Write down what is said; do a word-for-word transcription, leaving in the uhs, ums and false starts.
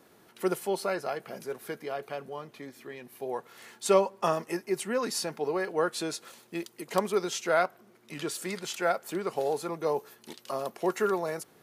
For the full-size iPads, it'll fit the iPad one, two, three, and four. So um, it, it's really simple. The way it works is it, it comes with a strap. You just feed the strap through the holes. It'll go uh, portrait or landscape.